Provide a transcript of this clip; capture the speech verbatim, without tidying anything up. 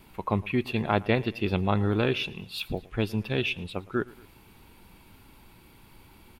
for computing identities among relations, for presentations of group.